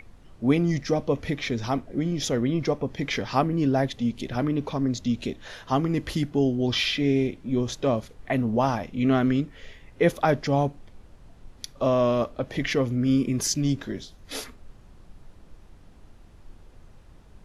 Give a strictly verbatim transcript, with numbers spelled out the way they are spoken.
when you drop a picture, how when you sorry when you drop a picture, how many likes do you get? How many comments do you get? How many people will share your stuff, and why? You know what I mean? If I drop uh, a picture of me in sneakers,